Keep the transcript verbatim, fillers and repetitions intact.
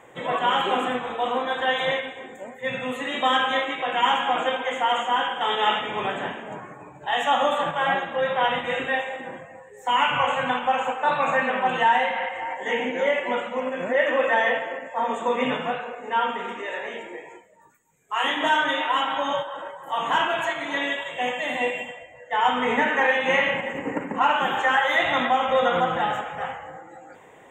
पचास परसेंट ऊपर होना चाहिए। फिर दूसरी बात ये कि पचास परसेंट के साथ साथ कामयाब भी होना चाहिए। ऐसा हो सकता है कोई तालिब इल्म में साठ परसेंट नंबर सत्तर परसेंट नंबर ले आए लेकिन एक मजमून में फेल हो जाए तो हम उसको भी नंबर इनाम नहीं दे रहे हैं। इसमें आइंदा में आपको और हर बच्चे के लिए कहते हैं कि आप मेहनत करेंगे, हर बच्चा एक नंबर दो नंबर पे आ सकता है।